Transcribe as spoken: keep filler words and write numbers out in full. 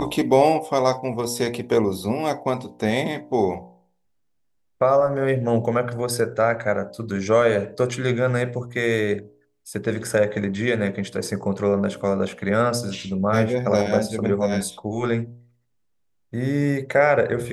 Que bom falar com você aqui pelo Zoom. Há quanto tempo? Fala, meu irmão, como é que você tá, cara? Tudo jóia? Tô te ligando aí porque você teve que sair aquele dia, né, que a gente tá se controlando na escola das crianças e tudo É mais, aquela conversa verdade, é sobre verdade. homeschooling. E, cara, eu